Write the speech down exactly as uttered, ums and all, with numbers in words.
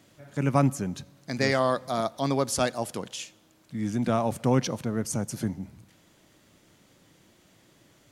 relevant sind. And they are uh, on the website auf Deutsch. Die sind da auf Deutsch auf der Website zu finden.